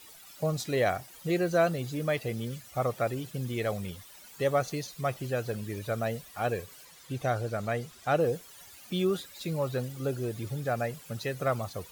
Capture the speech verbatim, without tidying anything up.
भन्सलेआ नैरोजा नैजि मायथाइनि भारतारि हिन्दी रावनि देबाशिष माखीजाजों लिरजानाय आरो दिथा होजानाय आरो पियुष सिंहजों लोगो दिहुनजानाय मोनसे ड्रामा सावथुन।